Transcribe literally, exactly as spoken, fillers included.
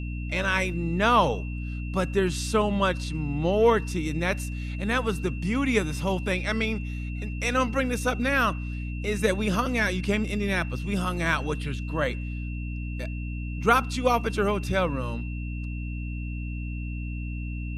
And I know, but there's so much more to you. And that's and that was the beauty of this whole thing. I mean, and, and I'll bring this up now, is that we hung out. You came to Indianapolis. We hung out, which was great. Dropped you off at your hotel room.